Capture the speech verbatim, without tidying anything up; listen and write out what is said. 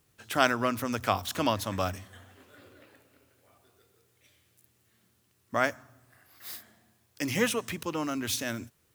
trying to run from the cops. Come on, somebody. Right? And here's what people don't understand.